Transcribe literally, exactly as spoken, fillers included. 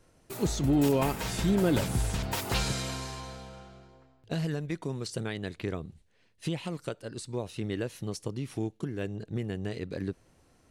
أسبوع في ملف. أهلا بكم مستمعينا الكرام. في حلقة الأسبوع في ملف نستضيف كلا من النائب